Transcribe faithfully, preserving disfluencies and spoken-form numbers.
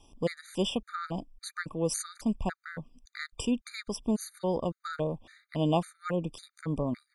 Lay a fish upon it, sprinkle with salt and pepper, two tablespoonfuls of butter, and enough water to keep from burning.